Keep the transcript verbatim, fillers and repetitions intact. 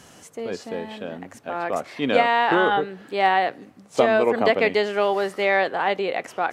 PlayStation, Xbox. Xbox. You know, yeah, um, yeah. Joe from Deco Digital was there at the idea at Xbox